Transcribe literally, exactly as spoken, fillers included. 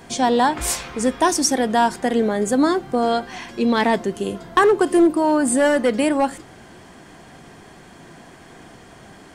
ان شاء الله زه تاسو سره دا اختر لمانځم په اماراتو کې. انو کتونکو زه د ډیر وخت